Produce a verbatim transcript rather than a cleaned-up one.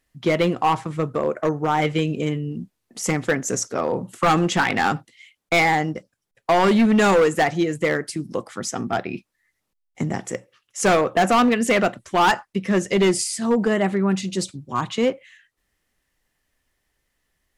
getting off of a boat, arriving in San Francisco from China, and all you know is that he is there to look for somebody, and that's it. So that's all I'm going to say about the plot, because it is so good. Everyone should just watch it.